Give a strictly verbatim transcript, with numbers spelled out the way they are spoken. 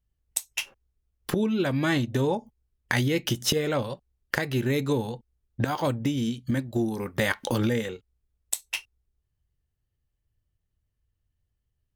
Pul lamaido aye kicelo ka girego doko di me guro dek olel.